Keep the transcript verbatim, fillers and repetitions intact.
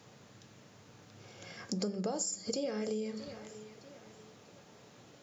донбасс реалии